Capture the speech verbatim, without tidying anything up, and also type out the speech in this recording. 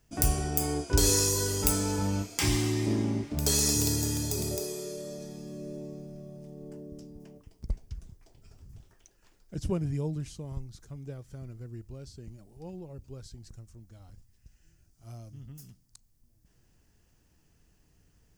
It's one of the older songs, Come Thou Fount of Every Blessing. All our blessings come from God. Um, mm-hmm.